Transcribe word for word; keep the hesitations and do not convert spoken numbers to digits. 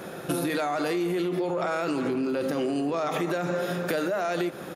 أنزل عليه القرآن جملة واحدة كذلك